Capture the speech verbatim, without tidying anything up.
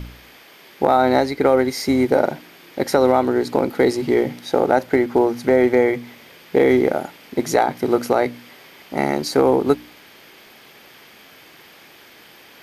Wow, and as you can already see, the accelerometer is going crazy here, so that's pretty cool. It's very very very uh, exact, it looks like. And so look